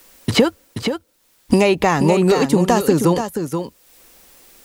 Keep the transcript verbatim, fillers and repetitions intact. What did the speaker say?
Chức, chức. Ngay cả ngôn ngữ chúng ta sử dụng